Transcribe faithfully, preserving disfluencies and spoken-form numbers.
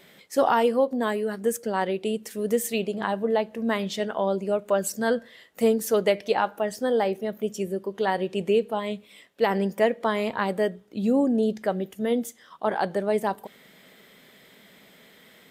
So I hope now you have this clarity through this reading. I would like to mention all your personal things so that कि आप personal life में अपनी चीज़ों को clarity दे पाएँ, planning कर पाएँ. Either you need commitments or otherwise आपको